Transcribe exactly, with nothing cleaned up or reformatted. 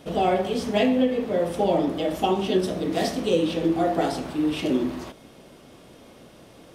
Authorities regularly perform their functions of investigation or prosecution.